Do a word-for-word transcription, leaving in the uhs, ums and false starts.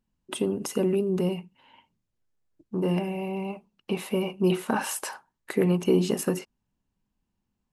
d'une- c'est l'une des, des effets néfastes que l'intelligence artificielle.